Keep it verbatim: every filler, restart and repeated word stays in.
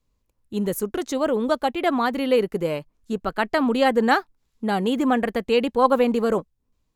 இந்த சுற்றுச்சுவர் உங்க கட்டிடம் மாதிரில இருக்குதே, இப்ப கட்ட முடியாதுன்னா நான் நீதிமன்றத்த தேடி போக வேண்டி வரும்.